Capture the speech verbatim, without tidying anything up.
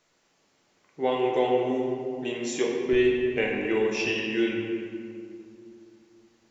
王光武、林淑慧 and Yeo Shih Yun.